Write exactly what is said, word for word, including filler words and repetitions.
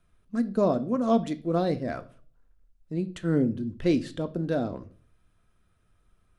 My God, what object would I have? Then he turned and paced up and down.